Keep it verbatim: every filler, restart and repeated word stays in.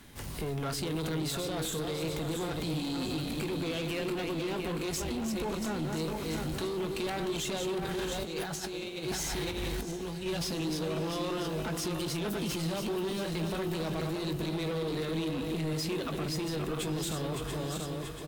Eh, lo hacía en otra emisora sobre este tema y, y creo que hay que darle una continuidad porque es importante todo lo que ha anunciado eh, hace, hace unos días el gobernador Axel Kicillof y que se va a poner en práctica a partir del primero de abril, es decir, a partir del próximo sábado.